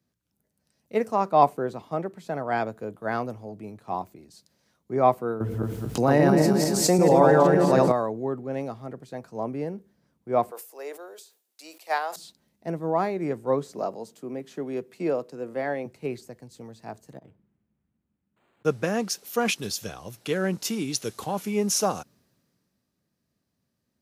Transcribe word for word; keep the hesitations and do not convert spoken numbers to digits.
eight o'clock offers one hundred percent Arabica ground and whole bean coffees. We offer blends, single origins like our award-winning one hundred percent Colombian. We offer flavors, decaf, and a variety of roast levels to make sure we appeal to the varying tastes that consumers have today. The bag's freshness valve guarantees the coffee inside